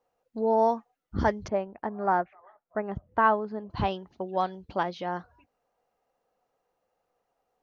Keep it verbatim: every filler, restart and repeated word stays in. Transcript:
War, hunting, and love bring a thousand pain for one pleasure.